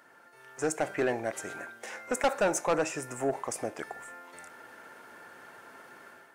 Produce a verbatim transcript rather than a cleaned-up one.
Zestaw pielęgnacyjny. Zestaw ten składa się z dwóch kosmetyków.